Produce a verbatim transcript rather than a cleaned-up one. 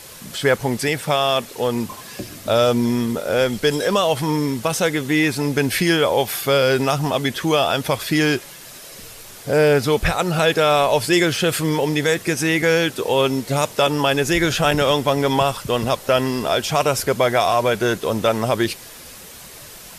Schwerpunkt Seefahrt und ähm, äh, bin immer auf dem Wasser gewesen, bin viel auf äh, nach dem Abitur einfach viel äh, so per Anhalter auf Segelschiffen um die Welt gesegelt und habe dann meine Segelscheine irgendwann gemacht und habe dann als Charterskipper gearbeitet und dann habe ich